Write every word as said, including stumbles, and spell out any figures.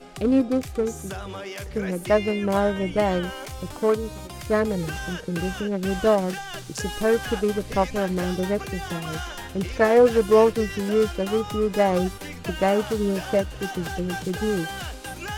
Any distance that doesn't mark a day, according to the stamina and condition of your dog, is supposed to be the proper amount of exercise, and scales are brought into use every few days to gauge the effect which is being produced.